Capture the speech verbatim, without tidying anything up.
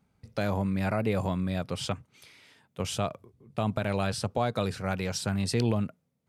hommia, radiohommia tuossa tuossa tamperelaisessa paikallisradiossa, niin silloin